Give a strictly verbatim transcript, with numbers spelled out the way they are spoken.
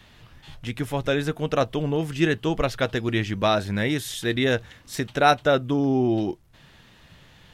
de que o Fortaleza contratou um novo diretor para as categorias de base, não é isso? Seria, se trata do